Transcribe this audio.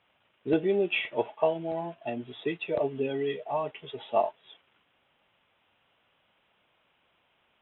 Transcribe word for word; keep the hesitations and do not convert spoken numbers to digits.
The village of Culmore and the city of Derry are to the south.